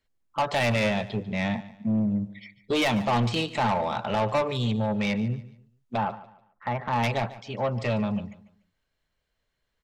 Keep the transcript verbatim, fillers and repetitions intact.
เข้าใจเลยอ่ะจุดเนี้ยอืมคืออย่างตอนที่เก่าอ่ะเราก็มีโมเมนต์แบบคล้ายๆกับที่อ้นเจอมาเหมือนกัน